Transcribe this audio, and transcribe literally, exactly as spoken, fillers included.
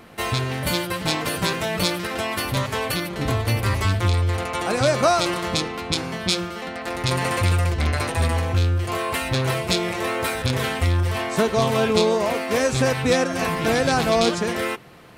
Allez, ouais, go! Se come el búho que se pierde entre la noche